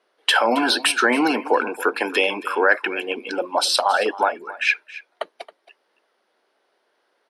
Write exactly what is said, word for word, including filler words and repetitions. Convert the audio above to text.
Tone is extremely important for conveying correct meaning in the Maasai language.